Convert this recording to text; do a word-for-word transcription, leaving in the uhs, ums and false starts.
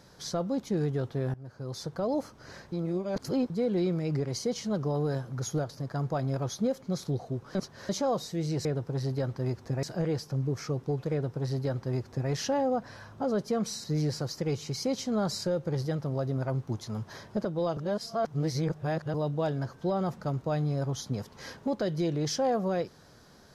Событию ведет ее Михаил Соколов. И неделю имя Игоря Сечина, главы государственной компании «Роснефть», на слуху. Сначала в связи с президента Виктора, с арестом бывшего полпреда президента Виктора Ишаева, а затем в связи со встречей Сечина с президентом Владимиром Путиным. Это была назирование глобальных планов компании «Роснефть». Вот о деле Ишаева.